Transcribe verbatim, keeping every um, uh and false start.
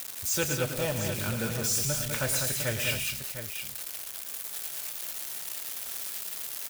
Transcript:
considered a family under the Smith classification.